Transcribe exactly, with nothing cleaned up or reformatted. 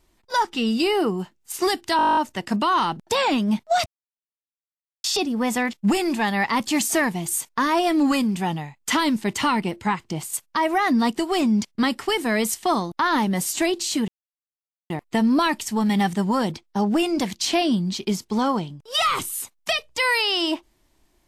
Lucky you! Slipped off the kebab. Dang! What? Shitty wizard. Windrunner at your service. I am Windrunner. Time for target practice. I run like the wind. My quiver is full. I'm a straight shooter. The markswoman of the wood. A wind of change is blowing. Yes! Victory!